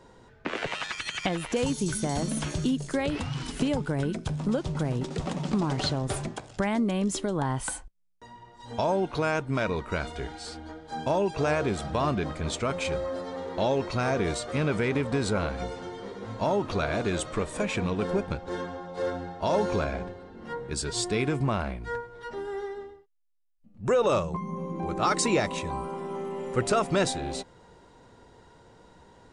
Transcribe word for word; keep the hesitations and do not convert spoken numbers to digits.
As Daisy says, eat great, feel great, look great. Marshalls. Brand names for less. All-Clad Metal Crafters. All-Clad is bonded construction. All-Clad is innovative design. All-Clad is professional equipment. All-Clad is a state of mind. Brillo with Oxy Action. For tough messes,